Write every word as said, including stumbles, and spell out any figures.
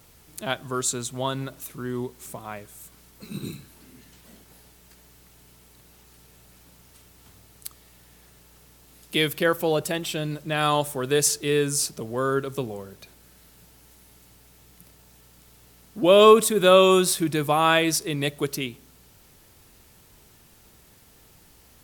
at verses one through five. Give careful attention now, for this is the word of the Lord. Woe to those who devise iniquity,